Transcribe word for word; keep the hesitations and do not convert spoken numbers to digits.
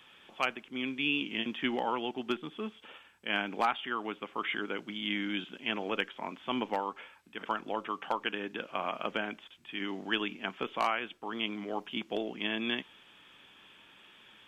outside the community into our local businesses. And last year was the first year that we used analytics on some of our different larger targeted uh, events to really emphasize bringing more people in